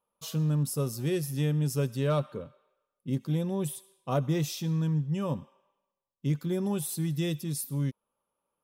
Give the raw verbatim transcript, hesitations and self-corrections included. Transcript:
созвездиями зодиака, и клянусь обещанным днем, и клянусь свидетельствующим